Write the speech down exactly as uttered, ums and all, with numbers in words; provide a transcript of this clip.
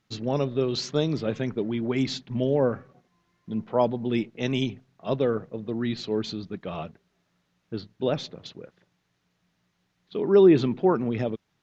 is one of those things, I think, that we waste more than probably any other of the resources that God has blessed us with. So it really is important we have a